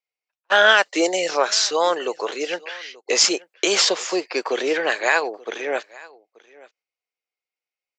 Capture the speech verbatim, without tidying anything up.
Ah, tienes razón, lo corrieron. Eh, sí, eso fue que corrieron a Gago, corrieron a